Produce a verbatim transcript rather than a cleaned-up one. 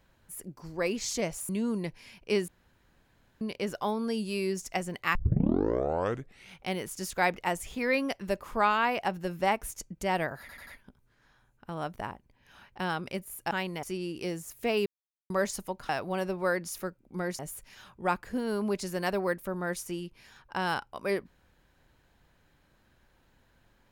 Gracious. Noon is is only used as an acronym, and it's described as hearing the cry of the vexed debtor. I love that. Um, it's kindness. C is favor, merciful. One of the words for mercy. Rakum, which is another word for mercy. Uh,